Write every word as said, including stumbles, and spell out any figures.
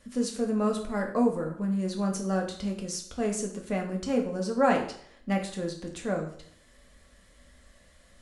It is for the most part over when he is once allowed to take his place at the family table as a right, next to his betrothed.